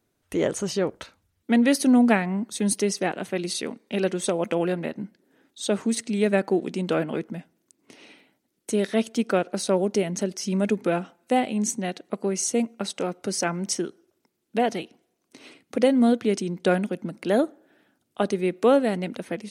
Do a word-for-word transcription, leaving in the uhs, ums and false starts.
Det er altså sjovt. Men hvis du nogle gange synes, det er svært at falde i søvn, eller du sover dårligt om natten, så husk lige at være god i din døgnrytme. Det er rigtig godt at sove det antal timer, du bør, hver eneste nat, og gå i seng og stå op på samme tid, hver dag. På den måde bliver din døgnrytme glad, og det vil både være nemt at falde i